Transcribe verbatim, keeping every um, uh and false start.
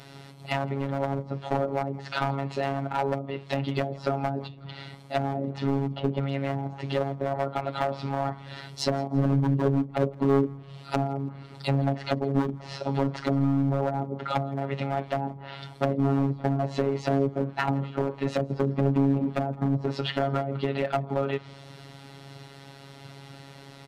Yeah, I've been getting a lot of support, likes, comments, and I love it. Thank you guys so much. Uh, it's really kicking me in the ass to get out there and work on the car some more. So I'm going to be doing an update um, in the next couple of weeks of what's going on, where we're at with the car and everything like that. Right now, I just want to say sorry for how short this episode is going to be. In fact, promise to subscribe, I'd get it uploaded.